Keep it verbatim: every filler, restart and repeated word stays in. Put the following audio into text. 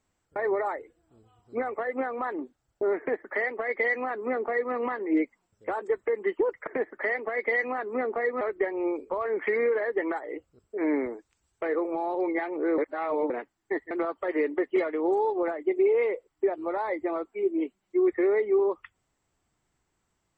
ไปบ่ได้เมืองไผเมืองมันแข่งไผแข่งมันเมืองไผเมืองมันอีกการจะเป็นที่สุดแข่งไผแข่งมันเมืองไผเมืองอย่างพอซื้อแล้วจังได๋เออไปโรงหมอโรงหยังเออดาวนั่นมันว่าไปเดินไปเที่ยวดิโอ้บ่ได้จังนี้เตือนบ่ได้จังว่าพี่นี่อยู่เฉยอยู่